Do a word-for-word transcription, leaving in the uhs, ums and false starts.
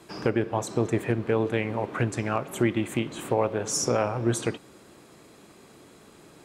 There'd be the possibility of him building or printing out three D feet for this uh, rooster.